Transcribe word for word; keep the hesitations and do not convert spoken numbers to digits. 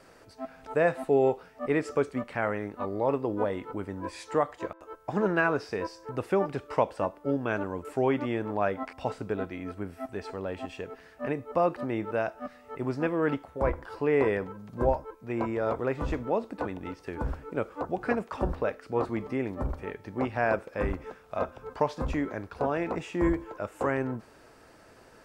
Therefore, it is supposed to be carrying a lot of the weight within this structure. On analysis, the film just props up all manner of Freudian-like possibilities with this relationship, and it bugged me that it was never really quite clear what the uh, relationship was between these two. You know, what kind of complex was we dealing with here? Did we have a uh, prostitute and client issue, a friend